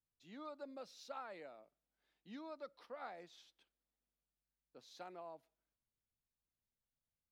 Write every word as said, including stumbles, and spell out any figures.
You are the Messiah. You are the Christ, the Son of